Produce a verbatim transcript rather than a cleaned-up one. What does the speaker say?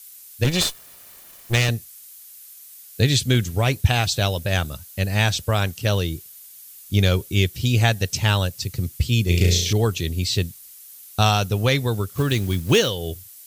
They just, man, they just moved right past Alabama and asked Brian Kelly, you know, if he had the talent to compete against Georgia. And he said, uh, the way we're recruiting, we will,